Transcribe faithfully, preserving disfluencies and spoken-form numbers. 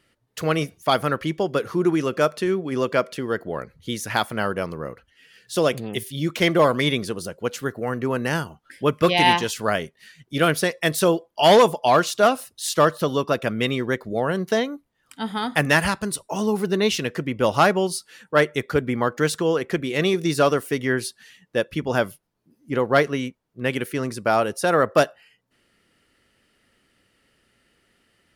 twenty-five hundred people, but who do we look up to? We look up to Rick Warren. He's half an hour down the road. So like mm-hmm. if you came to our meetings, it was like, what's Rick Warren doing now? What book yeah. did he just write? You know what I'm saying? And so all of our stuff starts to look like a mini Rick Warren thing. Uh-huh. And that happens all over the nation. It could be Bill Hybels, right? It could be Mark Driscoll. It could be any of these other figures that people have, you know, rightly negative feelings about, et cetera. But